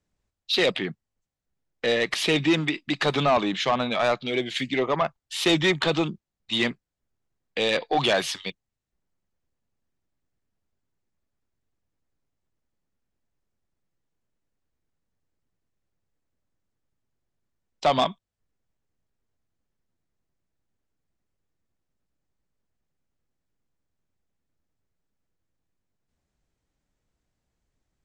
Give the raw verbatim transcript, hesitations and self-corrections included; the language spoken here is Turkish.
Şey yapayım. E, sevdiğim bir, bir kadını alayım. Şu an hani hayatımda öyle bir figür yok ama sevdiğim kadın diyeyim. E, o gelsin benim. Tamam.